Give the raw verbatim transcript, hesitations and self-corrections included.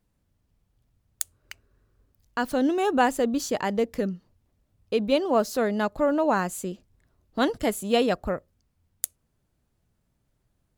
Afaanu ebiasa bi hyɛ adaka mu. Ebien wɔ sor na kor no wɔ ase. Hɔn kɛseyɛ yɛ kor.